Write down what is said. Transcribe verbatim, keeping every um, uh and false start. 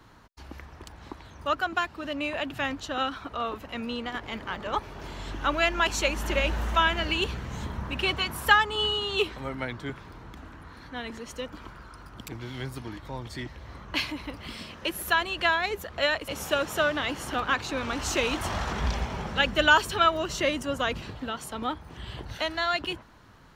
Welcome back with a new adventure of Amina and Adil. I'm wearing my shades today, finally, because it's sunny! I'm wearing mine too. Non-existent. It's invincible, you can't see. It's sunny, guys. Uh, it's so so nice, so I'm actually wearing my shades. Like the last time I wore shades was like last summer, and now I get